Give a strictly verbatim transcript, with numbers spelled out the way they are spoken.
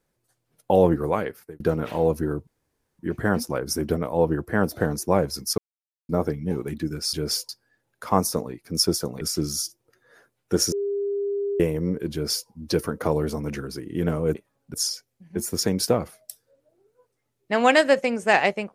all of your life. They've done it all of your your parents' lives. They've done it all of your parents' parents' lives. And so nothing new. They do this just constantly, consistently. This is this is a game, it just different colors on the jersey. You know, it, it's it's the same stuff. Now, one of the things that I think